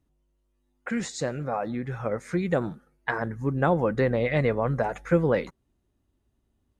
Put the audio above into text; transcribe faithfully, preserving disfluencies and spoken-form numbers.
Christian valued her freedom and would never deny anyone that privilege.